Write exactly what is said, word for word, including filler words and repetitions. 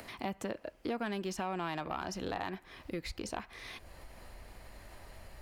Että jokainen kisa on aina vaan silleen yksi kisa.